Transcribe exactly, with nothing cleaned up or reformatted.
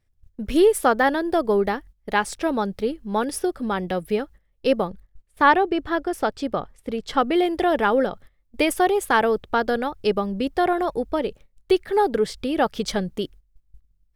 ଭି ସଦାନନ୍ଦ ଗୌଡ଼ା, ରାଷ୍ଟ୍ରମନ୍ତ୍ରୀ ମନସୁଖ ମାଣ୍ଡବ୍ୟ ଏବଂ ସାର ବିଭାଗ ସଚିବ ଶ୍ରୀ ଛବିଳେନ୍ଦ୍ର ରାଉଳ ଦେଶରେ ସାର ଉତ୍ପାଦନ ଏବଂ ବିତରଣ ଉପରେ ତୀକ୍ଷ୍ଣ ଦୃଷ୍ଟି ରଖିଛନ୍ତି ।